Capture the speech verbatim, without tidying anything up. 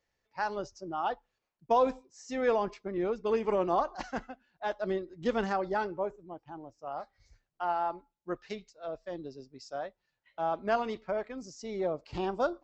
panelists tonight, both serial entrepreneurs, believe it or not. At, I mean, given how young both of my panelists are, um, repeat offenders, as we say. Uh, Melanie Perkins, the C E O of Canva,